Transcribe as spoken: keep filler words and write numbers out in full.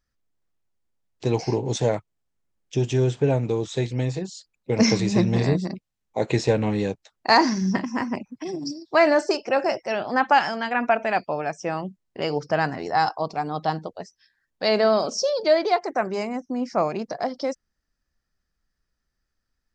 te lo juro. O sea, yo llevo esperando seis meses, bueno, casi seis meses, a que sea Navidad. Bueno, sí, creo que, que una, pa- una gran parte de la población le gusta la Navidad, otra no tanto, pues. Pero sí, yo diría que también es mi favorita. Es que